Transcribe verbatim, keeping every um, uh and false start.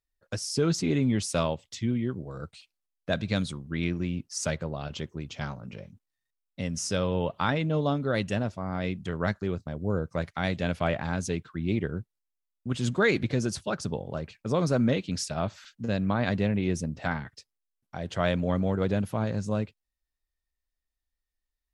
associating yourself to your work, that becomes really psychologically challenging. And so I no longer identify directly with my work. Like I identify as a creator, which is great because it's flexible. Like as long as I'm making stuff, then my identity is intact. I try more and more to identify as like